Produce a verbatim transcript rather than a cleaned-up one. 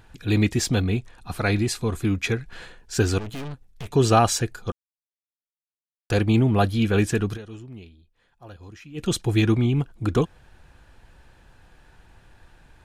Limity jsme my a Fridays for Future se zrodil jako zásek. Termínu mladí velice dobře rozumějí, ale horší je to s povědomím, kdo